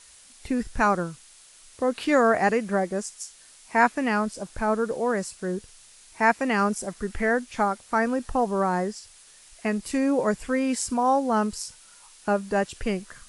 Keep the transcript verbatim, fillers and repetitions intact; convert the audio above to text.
Tooth powder. Procure at a druggist's half an ounce of powdered orris fruit, half an ounce of prepared chalk finely pulverized, and two or three small lumps of Dutch pink.